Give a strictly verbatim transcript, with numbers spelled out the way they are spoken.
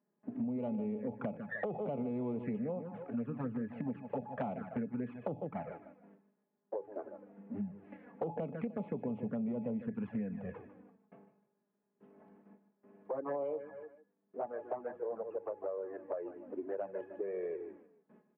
muy grande, Oscar. Oscar le debo decir, ¿no? Nosotros le decimos Oscar, pero, pero es Oscar. Oscar, ¿qué pasó con su candidata a vicepresidente? Bueno, es lamentable todo lo que ha pasado en el país. Primeramente,